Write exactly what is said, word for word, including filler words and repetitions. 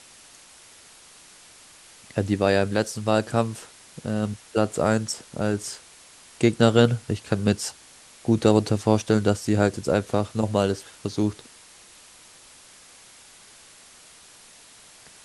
Ja, die war ja im letzten Wahlkampf ähm, Platz eins als Gegnerin. Ich kann mir jetzt gut darunter vorstellen, dass sie halt jetzt einfach nochmal das versucht.